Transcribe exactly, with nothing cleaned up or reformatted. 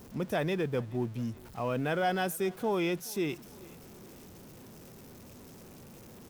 mutane da dabbobi. A wannan rana sai kawai ya ce